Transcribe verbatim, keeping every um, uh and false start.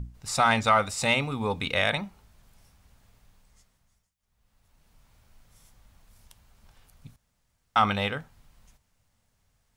The signs are the same, we will be adding. Denominator.